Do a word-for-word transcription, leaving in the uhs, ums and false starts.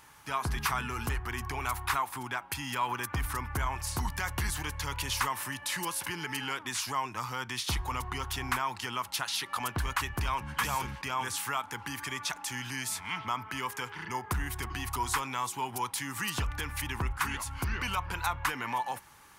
They ask, they try look lit, but they don't have clout. Feel that P R with a different bounce. Ooh, that glizz with a Turkish round. three two or spin, let me learn this round. I heard this chick wanna Birkin now. Girl love chat shit, come and twerk it down, down, down. Let's fry up the beef, cause they chat too loose. Man, be off the no proof, the beef goes on now. It's World War Two. Re-up them, feed the recruits. Bill up and add them in my off.